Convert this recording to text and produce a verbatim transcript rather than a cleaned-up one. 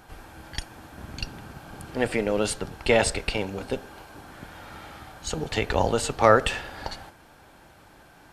And if you notice, the gasket came with it. So we'll take all this apart.